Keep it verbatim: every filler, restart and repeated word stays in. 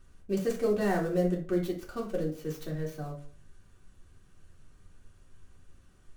Missus Kildare remembered Bridget's confidences to herself.